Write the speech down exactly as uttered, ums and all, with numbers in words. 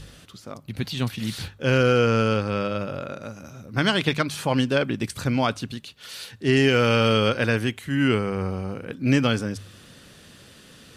tout ça. Du petit Jean-Philippe. Euh, ma mère est quelqu'un de formidable et d'extrêmement atypique. Et euh, elle a vécu, euh, née dans les années